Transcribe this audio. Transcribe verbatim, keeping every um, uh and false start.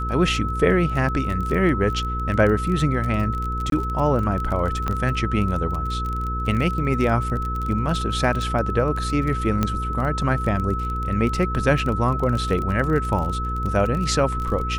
I wish you very happy and very rich, and by refusing your hand, do all in my power to prevent your being otherwise. In making me the offer, you must have satisfied the delicacy of your feelings with regard to my family, and may take possession of Longbourn Estate whenever it falls, without any self-reproach,